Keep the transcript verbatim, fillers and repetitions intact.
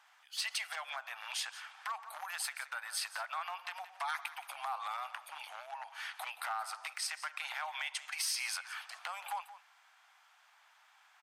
Se tiver alguma denúncia, procure a Secretaria de Cidade. Nós não temos pacto com malandro, com rolo, com casa. Tem que ser para quem realmente precisa. Então, enquanto